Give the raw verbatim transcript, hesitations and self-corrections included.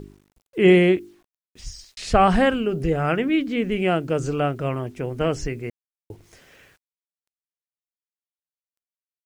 ਇਹ ਸਾਹਿਰ ਲੁਧਿਆਣਵੀ ਜੀ ਦੀਆਂ ਗਜ਼ਲਾਂ ਗਾਉਣਾ ਚਾਹੁੰਦਾ ਸੀਗੇ।